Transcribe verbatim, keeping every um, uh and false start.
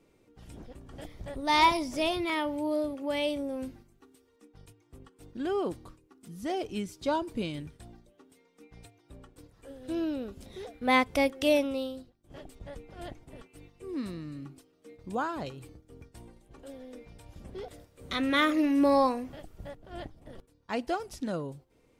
لا زينة وويل. Look, Zay is jumping. Hmm, Makagini. Hmm, why? Amahmo. I don't know.